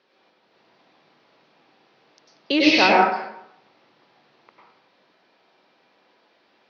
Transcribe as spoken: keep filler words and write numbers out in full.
ишак